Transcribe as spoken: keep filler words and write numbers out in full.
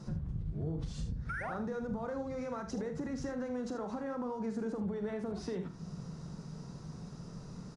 오씨. 남대 없는 벌의 공격에 마치 매트릭스 한 장면처럼 화려한 방어 기술을 선보이는 혜성씨.